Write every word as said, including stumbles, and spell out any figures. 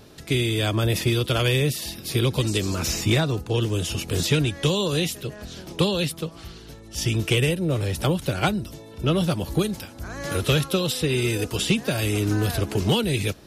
que ha amanecido otra vez el cielo con demasiado polvo en suspensión, y todo esto, todo esto, sin querer nos lo estamos tragando, no nos damos cuenta, pero todo esto se deposita en nuestros pulmones.